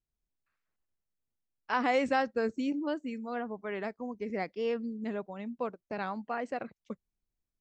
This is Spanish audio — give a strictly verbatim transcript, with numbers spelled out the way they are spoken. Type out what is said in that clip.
Ajá, exacto, sismo, sismógrafo, pero era como que, ¿será que me lo ponen por trampa esa respuesta?